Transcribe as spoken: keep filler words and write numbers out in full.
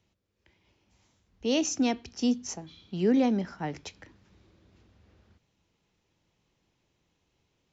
Песня «Птица» Юлия Михальчик.